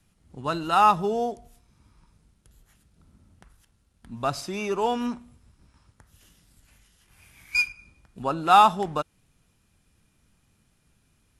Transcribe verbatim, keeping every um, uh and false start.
वल्लाहु बसीरुम वल्लाहु